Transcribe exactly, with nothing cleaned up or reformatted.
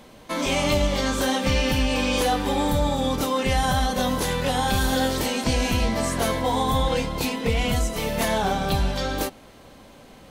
Не зови, я буду рядом каждый день с тобой и без тебя.